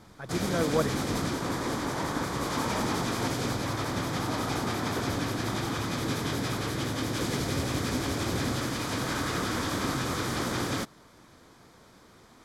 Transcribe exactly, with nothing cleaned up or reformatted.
I didn't know what it was.